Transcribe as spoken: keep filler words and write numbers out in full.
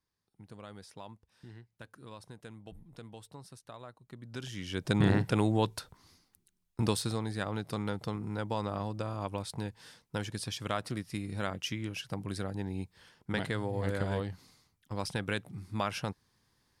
my to vravíme slump, mm-hmm. tak vlastne ten, ten Boston sa stále ako keby drží, že ten, mm-hmm. ten úvod do sezóny zjavne to, ne, to nebola náhoda a vlastne najmä, keď sa ešte vrátili tí hráči, že tam boli zranení McAvoy, McAvoy. A vlastne Brad Marchand